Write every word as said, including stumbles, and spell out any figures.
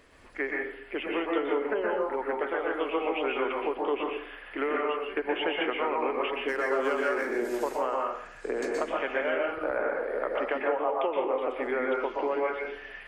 Que, que es un proyecto europeo, lo que pasa es que nosotros somos de los puertos que lo hemos hecho, ¿no? Lo hemos integrado ya de forma eh, más general, eh, aplicando a todas las actividades portuarias.